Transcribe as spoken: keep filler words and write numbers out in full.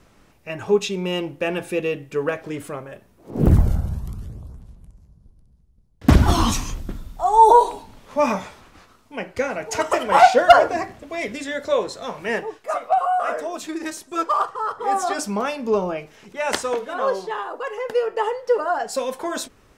and Ho Chi Minh benefited directly from it. Oh! Oh! Wow. Oh my God, I tucked in my shirt. What the heck? Wait, these are your clothes. Oh man. Oh, come on. I told you this book, it's just mind-blowing. Yeah, so, you know. Gosha, what have you done to us? So, of course,